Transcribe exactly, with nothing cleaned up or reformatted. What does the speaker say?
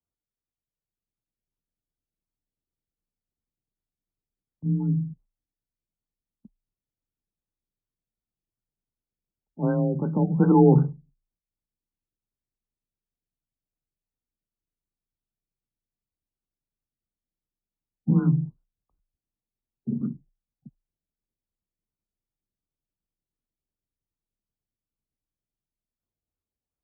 مم. وكنت في سيفل وور. مم.